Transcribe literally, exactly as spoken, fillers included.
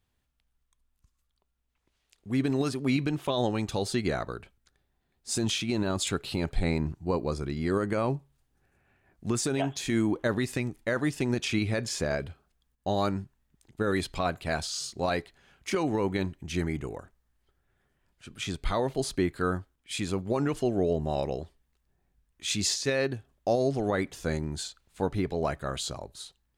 We've been we've been following Tulsi Gabbard since she announced her campaign. What was it, a year ago? Listening yeah. to everything everything that she had said on various podcasts like Joe Rogan, Jimmy Dore. She's a powerful speaker. She's a wonderful role model. She said all the right things for people like ourselves.